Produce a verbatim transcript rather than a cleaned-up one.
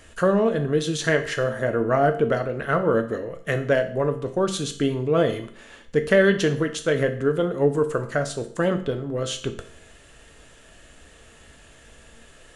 Colonel and Missus Hampshire had arrived about an hour ago, and that, one of the horses being lame, the carriage in which they had driven over from Castle Frampton was to